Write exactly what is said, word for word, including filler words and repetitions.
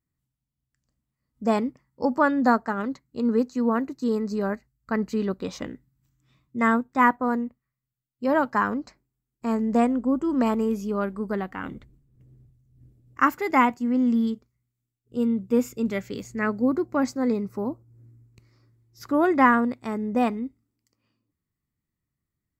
Then open the account in which you want to change your country location. Now tap on your account and then go to manage your Google account. After that, you will lead in this interface. Now go to personal info, scroll down and then